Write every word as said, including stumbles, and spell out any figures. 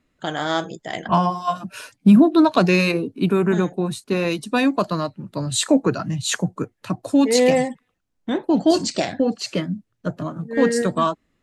かな、みたいな。ああ、日本の中でいろいろ旅うん。行して一番良かったなと思ったのは四国だね、四国。た、高知県。えー、ん高知高知県高知県だったかな。高知とえか